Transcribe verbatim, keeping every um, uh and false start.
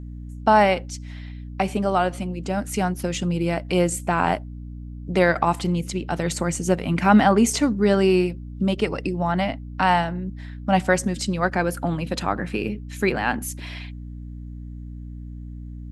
But I think a lot of the thing we don't see on social media is that there often needs to be other sources of income, at least to really make it what you want it. Um, when I first moved to New York, I was only photography, freelance.